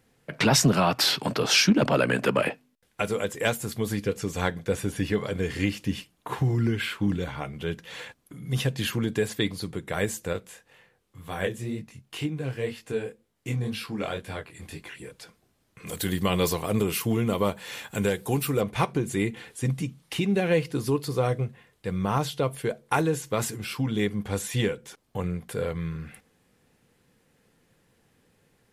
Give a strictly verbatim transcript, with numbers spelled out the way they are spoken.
Klassenrat und das Schülerparlament dabei. Also als erstes muss ich dazu sagen, dass es sich um eine richtig coole Schule handelt. Mich hat die Schule deswegen so begeistert, weil sie die Kinderrechte in den Schulalltag integriert. Natürlich machen das auch andere Schulen, aber an der Grundschule am Pappelsee sind die Kinderrechte sozusagen der Maßstab für alles, was im Schulleben passiert. Und ähm,